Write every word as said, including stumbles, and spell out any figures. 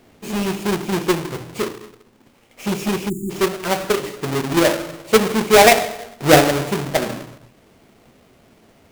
sisi-sisi sing becik, sisi-sisi sing apik sedulur dia, sing sisi elek jangan simpen.